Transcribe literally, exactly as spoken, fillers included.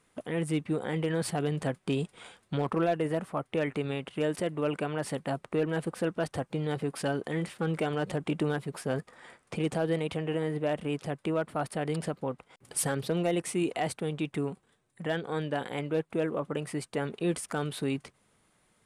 eight G P U, Adreno seven thirty, Motorola Razr forty Ultimate, real set dual camera setup, twelve megapixel plus thirteen megapixel, and its front camera thirty-two megapixel, three thousand eight hundred milliamp hour battery, thirty watt fast charging support. Samsung Galaxy S twenty-two run on the Android twelve operating system. It comes with